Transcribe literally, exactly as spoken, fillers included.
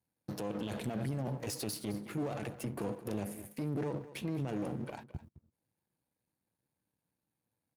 Do la knabino estos je plua artiko de la fingro pli mallonga.